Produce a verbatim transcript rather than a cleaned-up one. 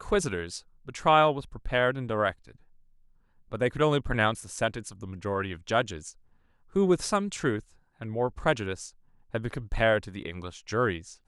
inquisitors, the trial was prepared and directed, but they could only pronounce the sentence of the majority of judges, who with some truth and more prejudice had been compared to the English juries.